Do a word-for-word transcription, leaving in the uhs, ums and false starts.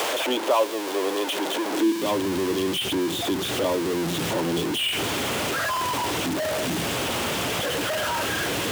three thousandths of an inch, between three thousandths of an inch to six thousandths of an inch.